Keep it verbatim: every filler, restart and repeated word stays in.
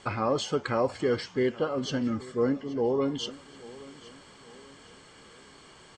Das Haus verkaufte er später an seinen Freund Lawrence.